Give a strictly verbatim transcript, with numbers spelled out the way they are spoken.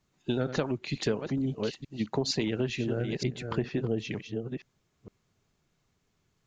L'interlocuteur unique du conseil régional est du préfet de région.